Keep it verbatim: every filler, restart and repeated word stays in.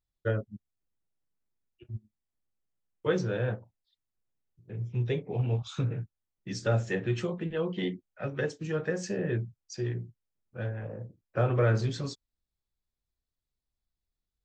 É, pois é, não tem como isso dar certo. Eu tinha uma opinião que as bets podiam até ser, ser é, tá no Brasil, se elas